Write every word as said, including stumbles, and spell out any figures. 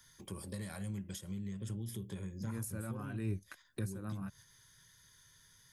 وتروح دلق عليهم البشاميل يا باشا، بص، يا وتحزعها في سلام الفرن. عليك، يا سلام واديني. عليك.